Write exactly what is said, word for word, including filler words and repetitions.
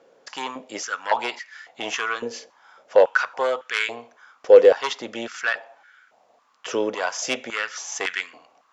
scheme is a mortgage insurance for couple paying for their H D B flat through their C P F saving.